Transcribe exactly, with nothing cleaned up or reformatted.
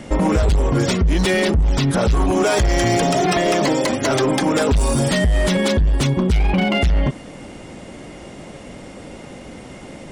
Kula gobe, ine, kadumula ye, ine, kadumula gobe.